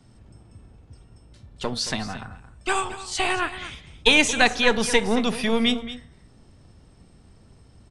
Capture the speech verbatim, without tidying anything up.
John Cena. John Cena. Esse daqui é do segundo filme